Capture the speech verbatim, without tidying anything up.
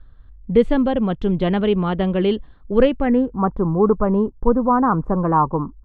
December மற்றும் ஜனவரி மாதங்களில் உறைபனி மற்றும் மூடுபனி பொதுவான அம்சங்களாகும்.